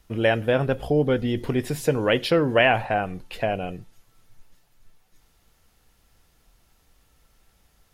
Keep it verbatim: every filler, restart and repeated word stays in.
und lernt während der Probe die Polizistin Rachel Wareham kennen.